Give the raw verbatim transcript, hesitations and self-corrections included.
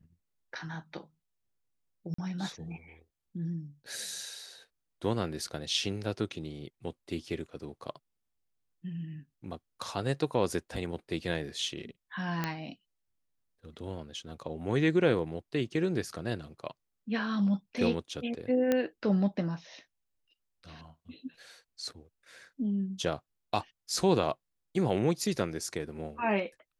かなと思いますね。うん。どうなんですかね。死んだ時に持っていけるかどうか。うん、まあ、金とかは絶対に持っていけないですし。はい。でもどうなんでしょう。なんか思い出ぐらいは持っていけるんですかね、なんか。いやー、持っていって思っちゃっけて。ると思ってます。ああ、そう。うん。じゃあ、あ、そうだ。今思いついたんですけれども、はい。